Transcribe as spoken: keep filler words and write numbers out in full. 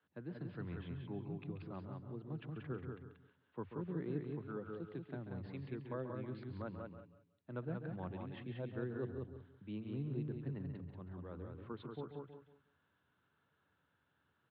At this information, Gogo Kiyosama was much perturbed, for further aid for her afflicted family seemed to require the use of money, and of that commodity she had very little, being mainly dependent upon her brother for support.